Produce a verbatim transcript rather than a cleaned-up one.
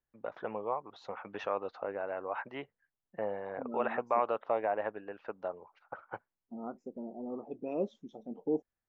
بأفلام الرعب، بس ما بحبش أقعد أتفرج عليها لوحدي. أه ولا انا أحب عكسك. أقعد أتفرج عليها بالليل في الضلمة. انا عكسك، انا انا ما بحبهاش مش عشان خوف